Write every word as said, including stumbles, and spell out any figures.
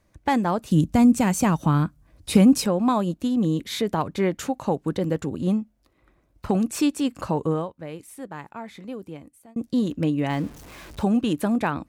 半导体单价下滑，全球贸易低迷是导致出口不振的主因。同期进口额为 四百二十六点三亿美元，同比增长